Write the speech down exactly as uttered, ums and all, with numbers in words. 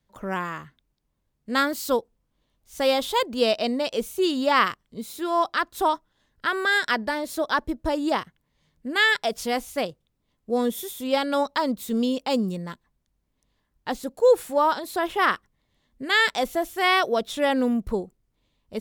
koraa. Nanso, sɛ yɛhwɛ deɛ ɛnɛ ɛsiiɛ a nsuo atɔ ama adan so apepa yi a, na ɛkyerɛ sɛ wɔn nsusuiɛ no antumi anyina. Asukuufoɔ nsɔhwɛ a na ɛsɛ sɛ wɔkyerɛ no mpo,